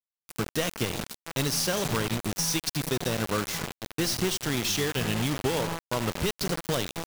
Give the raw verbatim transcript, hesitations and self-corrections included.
for decades and is celebrating its sixty-fifth anniversary. This history is shared in a new book, From the Pit to the Plate,